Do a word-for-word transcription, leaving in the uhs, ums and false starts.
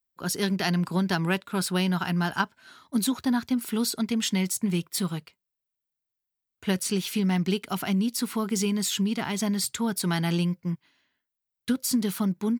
aus irgendeinem Grund am Red Cross Way noch einmal ab und suchte nach dem Fluss und dem schnellsten Weg zurück. Plötzlich fiel mein Blick auf ein nie zuvor gesehenes schmiedeeisernes Tor zu meiner Linken. Dutzende von bunt